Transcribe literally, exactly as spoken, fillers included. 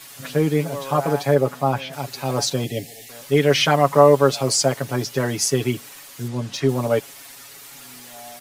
including a top-of-the-table clash at Tallaght Stadium. Leaders Shamrock Rovers host second-place Derry City, who won two one away